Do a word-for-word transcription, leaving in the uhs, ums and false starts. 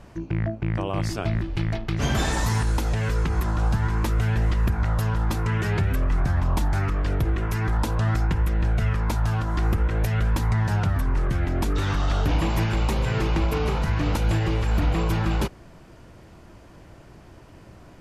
Talasan.